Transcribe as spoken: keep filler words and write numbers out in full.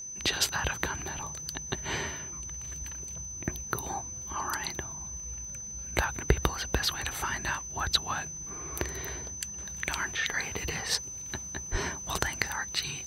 Just out of gunmetal. Cool. Alright. Talking to people is the best way to find out what's what. Darn straight it is. Well, thanks, Archie.